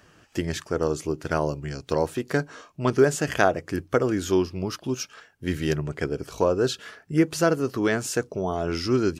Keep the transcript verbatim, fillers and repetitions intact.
Tinha esclerose lateral amiotrófica, uma doença rara que lhe paralisou os músculos, vivia numa cadeira de rodas e, apesar da doença, com a ajuda de